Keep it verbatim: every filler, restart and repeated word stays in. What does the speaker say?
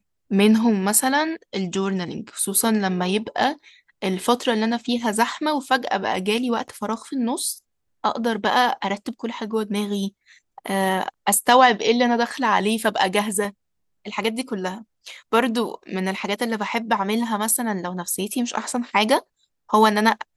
منهم مثلا الجورنالينج، خصوصا لما يبقى الفترة اللي أنا فيها زحمة وفجأة بقى جالي وقت فراغ في النص، أقدر بقى أرتب كل حاجة جوه دماغي، آه، أستوعب إيه اللي أنا داخلة عليه فأبقى جاهزة. الحاجات دي كلها. برضو من الحاجات اللي بحب أعملها مثلا لو نفسيتي مش أحسن حاجة، هو إن أنا